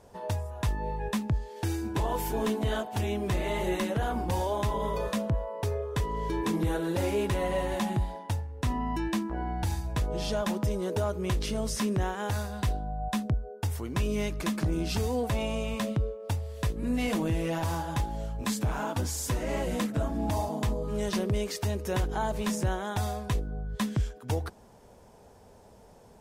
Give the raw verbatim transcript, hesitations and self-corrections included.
Bofunya primer amor, minha lady. Já vou tinha dado me te ensinar. Foi minha que quis ouvir. Não é, não estava certo de amor. Minhas amigas tentam avisar que boca